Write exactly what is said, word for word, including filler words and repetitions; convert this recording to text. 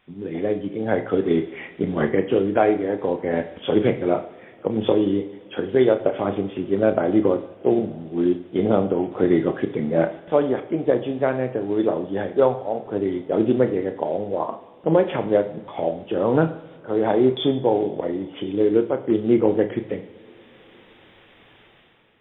五厘咧已經係佢哋認為嘅最低嘅一個嘅水平㗎啦。咁所以除非有突發性事件咧，但係呢個都唔會影響到佢哋個決定嘅。所以經濟專家咧就會留意係央行佢哋有啲乜嘢嘅講話。咁喺尋日行長咧，佢喺宣布維持利率不變呢個嘅決定。